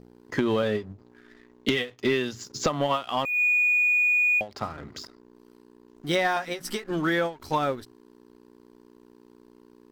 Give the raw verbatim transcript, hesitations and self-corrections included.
Kool-Aid. It is somewhat on all times. Yeah, it's getting real close.